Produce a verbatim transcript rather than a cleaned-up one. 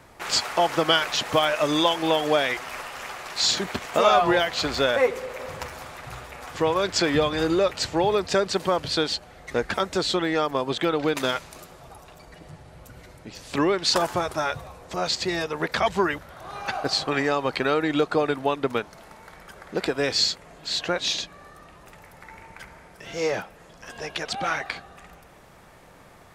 Of the match by a long, long way. Superb reactions there eight. From Eun Tae-yong, and it looked, for all intents and purposes, that Kanta Tsuneyama was going to win that. He threw himself at that first here, the recovery. Tsuneyama can only look on in wonderment. Look at this, stretched here, and then gets back.